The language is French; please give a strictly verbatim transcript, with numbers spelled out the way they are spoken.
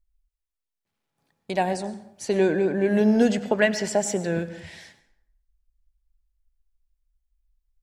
Il a raison. C'est le, le, le nœud du problème, c'est ça, c'est de...